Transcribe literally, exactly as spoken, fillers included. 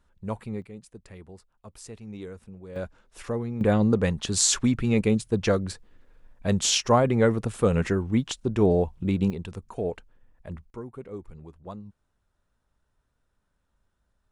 knocking against the tables, upsetting the earthenware, throwing down the benches, sweeping against the jugs, and striding over the furniture, reached the door leading into the court, and broke it open with one